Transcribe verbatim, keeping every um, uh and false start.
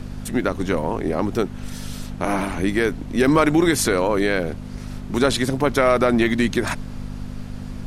줍니다. 그죠? 예, 아무튼 아 이게 옛말이 모르겠어요. 예, 무자식이 상팔자다는 얘기도 있긴 하.